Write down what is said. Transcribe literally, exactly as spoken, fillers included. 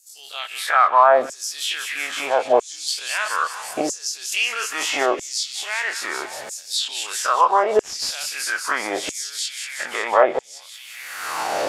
Doctor Scott Ryan says this year P S G has more students than ever. He says the theme of this year is gratitude, and the school is celebrating the successes of previous years and getting ready for more.